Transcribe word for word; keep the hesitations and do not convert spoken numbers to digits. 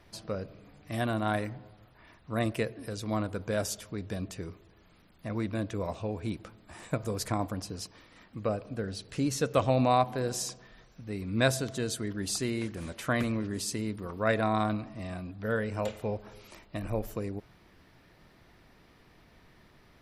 but Anna and I rank it as one of the best we've been to. And we've been to a whole heap of those conferences. But there's peace at the home office. The messages we received and the training we received were right on and very helpful, and hopefully